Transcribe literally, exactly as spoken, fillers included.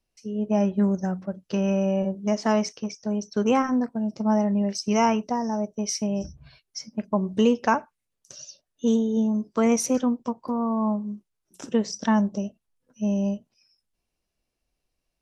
Sí, de ayuda, porque ya sabes que estoy estudiando con el tema de la universidad y tal, a veces se, se me complica y puede ser un poco frustrante. eh,